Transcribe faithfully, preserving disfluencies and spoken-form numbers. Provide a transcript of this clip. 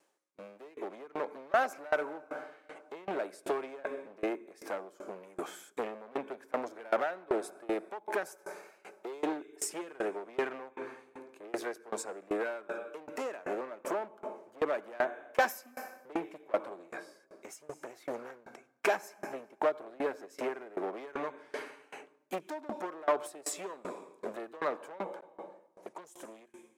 de gobierno más largo en la historia de Estados Unidos. En el momento en que estamos grabando este podcast, el cierre de gobierno, que es responsabilidad entera de Donald Trump, lleva ya casi veinticuatro días. Es impresionante, casi veinticuatro días de cierre de gobierno, y todo por la obsesión de Donald Trump de construir